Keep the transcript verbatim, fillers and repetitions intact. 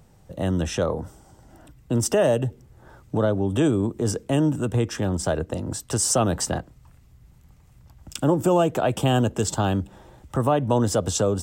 end the show. Instead, what I will do is end the Patreon side of things to some extent. I don't feel like I can, at this time, provide bonus episodes